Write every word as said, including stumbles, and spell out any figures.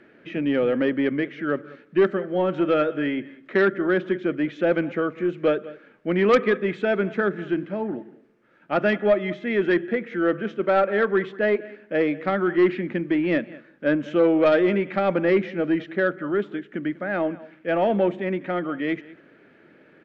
You know, there may be a mixture of different ones of the, the characteristics of these seven churches, but when you look at these seven churches in total, I think what you see is a picture of just about every state a congregation can be in. And so uh, any combination of these characteristics can be found in almost any congregation.